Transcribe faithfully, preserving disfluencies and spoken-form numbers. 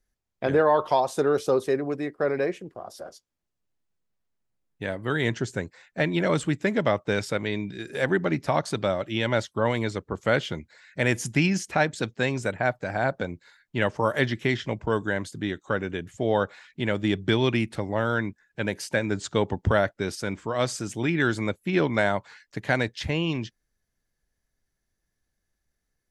And yeah. there are costs that are associated with the accreditation process. Yeah, very interesting. And, you know, as we think about this, I mean, everybody talks about E M S growing as a profession, and it's these types of things that have to happen, you know, for our educational programs to be accredited, for, you know, the ability to learn an extended scope of practice, and for us as leaders in the field now to kind of change